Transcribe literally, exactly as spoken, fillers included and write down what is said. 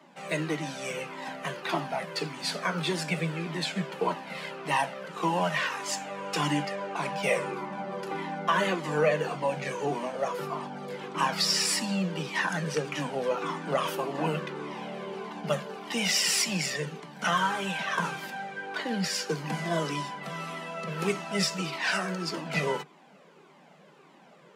end of the year and come back to me. So I'm just giving you this report that God has done it again. I have read about Jehovah Rapha. I've seen the hands of Jehovah Rapha work. But this season, I have personally witnessed the hands of Jehovah